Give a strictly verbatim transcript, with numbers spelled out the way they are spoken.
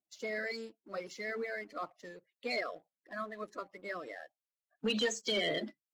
Sherry, wait, Sherry we already talked to. Gail, I don't think we've talked to Gail yet. We just did.